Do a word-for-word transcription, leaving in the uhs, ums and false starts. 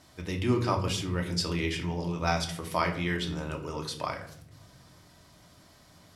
that they do accomplish through reconciliation will only last for five years and then it will expire.